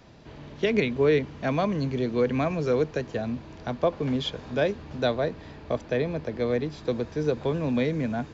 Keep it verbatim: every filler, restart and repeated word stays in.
Я Григорий, а мама не Григорий, маму зовут Татьяна, а папу Миша. Дай, давай, повторим это говорить, чтобы ты запомнил мои имена.